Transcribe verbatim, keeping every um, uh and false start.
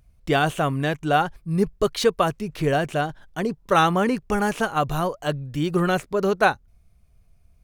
त्या सामन्यातला निःपक्षपाती खेळाचा आणि प्रामाणिकपणाचा अभाव अगदी घृणास्पद होता.